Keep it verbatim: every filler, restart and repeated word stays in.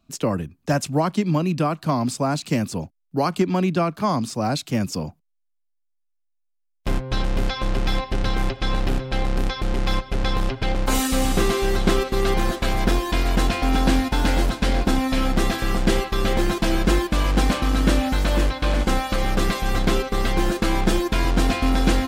started. That's rocketmoney.com slash cancel. rocketmoney.com slash cancel.